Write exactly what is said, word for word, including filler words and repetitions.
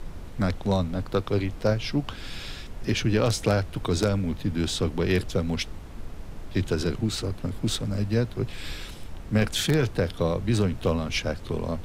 van megtakarításuk, és ugye azt láttuk az elmúlt időszakban, értve most kétezer-húszat meg huszonegyet, hogy mert féltek a bizonytalanságtól, a